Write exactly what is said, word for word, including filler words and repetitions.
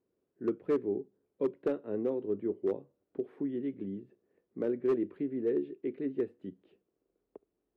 Le prévôt obtint un ordre du roi pour fouiller l'église, malgré les privilèges ecclésiastiques.